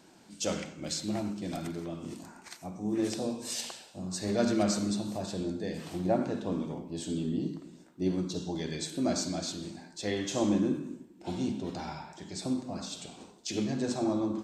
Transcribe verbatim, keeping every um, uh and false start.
이 절 말씀을 함께 나누려고 합니다. 앞부분에서 세 가지 말씀을 선포하셨는데 동일한 패턴으로 예수님이 네 번째 복에 대해서도 말씀하십니다. 제일 처음에는 복이 있도다 이렇게 선포하시죠. 지금 현재 상황은